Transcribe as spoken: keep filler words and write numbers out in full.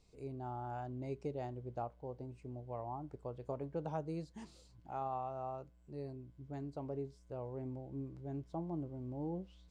in uh, naked and without clothing you move around, because according to the hadith, uh, when somebody's uh, remove when someone removes